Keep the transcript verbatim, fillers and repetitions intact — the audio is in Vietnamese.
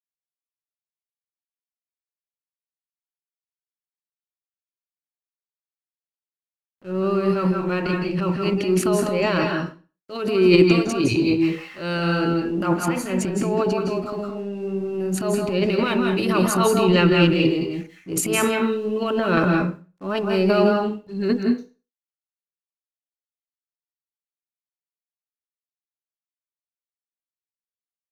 Ôi, học bà định định học nghiên cứu sâu thế à? Tôi thì tôi chỉ ờ, đọc sách là chính thôi chứ tôi không không sâu như thế. Nếu mà đi học sâu thì là về để để xem luôn à? Có hành nghề không?